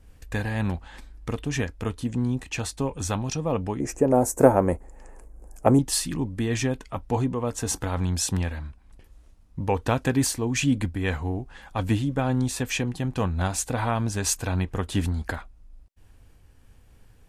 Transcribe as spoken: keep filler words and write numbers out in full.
v terénu, protože protivník často zamořoval bojiště nástrahami a mít sílu běžet a pohybovat se správným směrem. Bota tedy slouží k běhu a vyhýbání se všem těmto nástrahám ze strany protivníka.